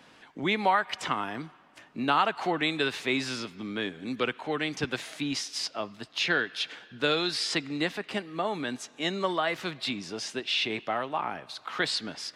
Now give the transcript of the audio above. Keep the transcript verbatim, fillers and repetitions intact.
We mark time not according to the phases of the moon, but according to the feasts of the church, those significant moments in the life of Jesus that shape our lives. Christmas,